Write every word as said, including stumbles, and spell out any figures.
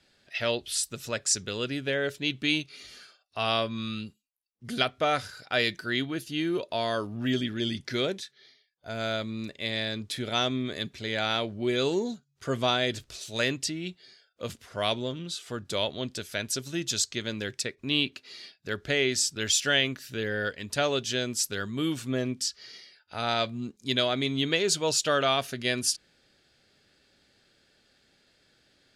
helps the flexibility there if need be. Um, Gladbach, I agree with you, are really, really good. Um, and Thuram and Plea will provide plenty of problems for Dortmund defensively, just given their technique, their pace, their strength, their intelligence, their movement. Um, you know, I mean, you may as well start off against